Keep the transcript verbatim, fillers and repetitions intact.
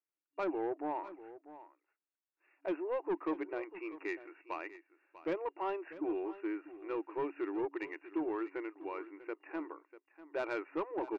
by Laurel Bronze. As local COVID nineteen cases spike, Ben Lapine Schools is no closer to opening its doors than it was in September. That has some local